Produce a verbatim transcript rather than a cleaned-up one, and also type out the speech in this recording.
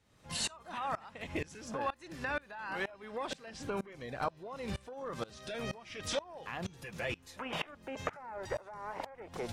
Shock horror. It is, isn't it? Oh, I didn't know that. We, we wash less than women, and one in four of us don't wash at all. And debate. We should be proud of our heritage.